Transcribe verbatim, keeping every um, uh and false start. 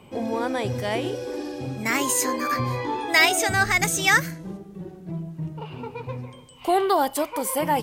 思わないかい？内緒の内緒の話よ。今度はちょっと背が